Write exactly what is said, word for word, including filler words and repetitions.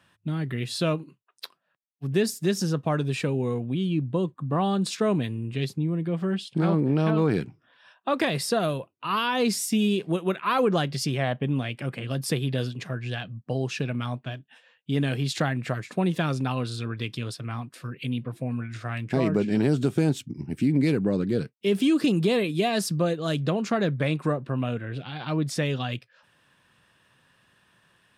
No, I agree. So this this is a part of the show where we book Braun Strowman. Jason, you want to go first? No, how, no, how? Go ahead. Okay, so I see what what I would like to see happen. Like, okay, let's say he doesn't charge that bullshit amount that, you know, he's trying to charge. twenty thousand dollars is a ridiculous amount for any performer to try and charge. Hey, but in his defense, if you can get it, brother, get it. If you can get it, yes, but like, don't try to bankrupt promoters. I, I would say like,